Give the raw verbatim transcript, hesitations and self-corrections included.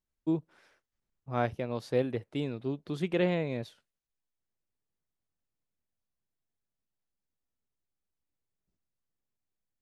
Tú, ah, es que no sé el destino. ¿Tú, tú sí crees en eso?